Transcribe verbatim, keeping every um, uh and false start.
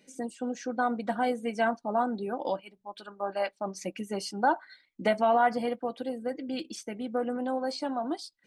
şunu şuradan bir daha izleyeceğim falan diyor. O Harry Potter'ın böyle fanı sekiz yaşında. Defalarca Harry Potter'ı izledi. Bir işte bir bölümüne ulaşamamış.